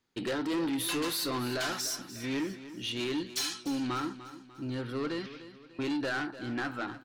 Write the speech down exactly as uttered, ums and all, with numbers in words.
Les gardiens du sceau sont Lars, Vul, Gilles, Uma, Nirure, Wilda et Nava.